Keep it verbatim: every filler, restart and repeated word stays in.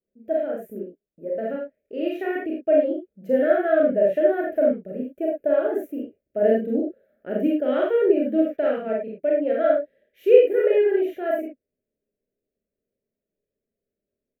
चिन्तितः अस्मि, यतः एषा टिप्पणी जनानां दर्शनार्थं परित्यक्ता अस्ति, परन्तु अधिकाः निर्दुष्टाः टिप्पण्यः शीघ्रमेव निष्कासि